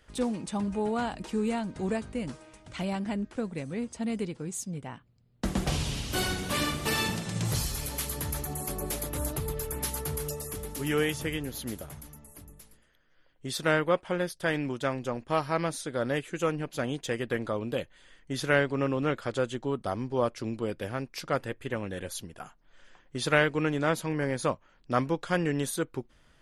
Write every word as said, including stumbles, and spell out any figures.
각종 정보와 교양, 오락 등 다양한 프로그램을 전해드리고 있습니다. 브이오에이 세계 뉴스입니다. 이스라엘과 팔레스타인 무장정파 하마스 간의 휴전 협상이 재개된 가운데 이스라엘군은 오늘 가자지구 남부와 중부에 대한 추가 대피령을 내렸습니다. 이스라엘군은 이날 성명에서 남북 한 유니스 북